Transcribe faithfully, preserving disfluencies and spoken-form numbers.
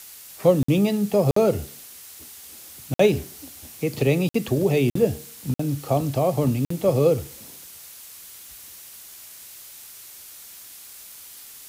Forningen til hør. Nei, jeg trenger ikke to hele, men kan ta forningen til hør.